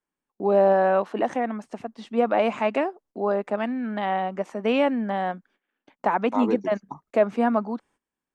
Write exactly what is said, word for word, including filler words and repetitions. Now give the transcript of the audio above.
و- وفي الاخر انا ما استفدتش بيها باي حاجه، وكمان آه، جسديا آه، تعبتني تعبتك جدا. صح؟ كان فيها مجهود